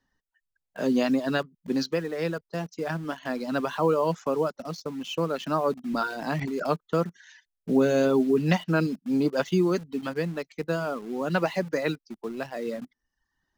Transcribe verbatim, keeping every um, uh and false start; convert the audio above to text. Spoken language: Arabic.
آآ يعني أنا بالنسبة لي العيلة بتاعتي أهم حاجة، أنا باحاول أوفّر وقت أصلًا من الشغل عشان أقعد مع أهلي أكتر، و وإن إحنا ن يبقى في وِد ما بيننا كده، وأنا باحب عيلتي كلّها يعني.